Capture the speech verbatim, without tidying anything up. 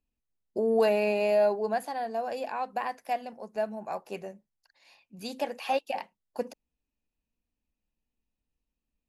و... ومثلا لو ايه اقعد بقى اتكلم قدامهم او كده. دي كانت حاجة كنت